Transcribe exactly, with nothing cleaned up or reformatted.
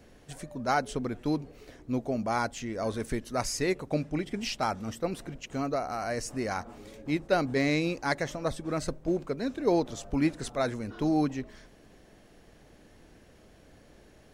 dificuldades, sobretudo, no combate aos efeitos da seca, como política de Estado. Não estamos criticando a, a S D A. E também a questão da segurança pública, dentre outras, políticas para a juventude,